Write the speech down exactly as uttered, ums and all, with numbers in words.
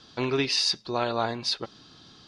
Langley's supply lines were